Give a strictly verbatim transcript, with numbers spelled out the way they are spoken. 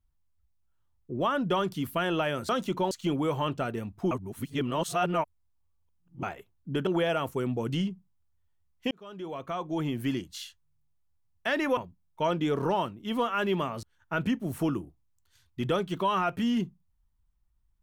One donkey find lions. Donkey come skin wey hunter dem put for him no sad now. By they don't wear am for him body. He come dey waka go him village. Anyone come dey run, even animals and people follow. The donkey come happy.